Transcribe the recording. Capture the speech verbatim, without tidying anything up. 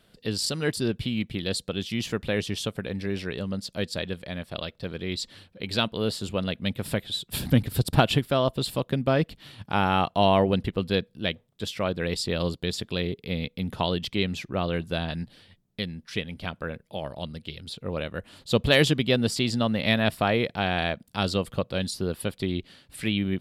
is similar to the P U P list, but is used for players who suffered injuries or ailments outside of N F L activities. Example of this is when like Minka, Fitz, Minka Fitzpatrick fell off his fucking bike, uh, or when people did like destroy their A C Ls basically in, in college games rather than in training camp or, or on the games or whatever. So players who begin the season on the N F I, uh, as of cut downs to the fifty free